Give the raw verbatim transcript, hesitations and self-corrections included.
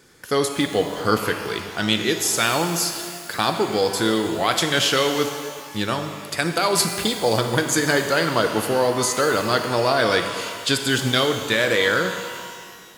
those people perfectly. I mean, it sounds comparable to watching a show with, you know, ten thousand people on Wednesday Night Dynamite before all this started. I'm not going to lie. Like, just there's no dead air.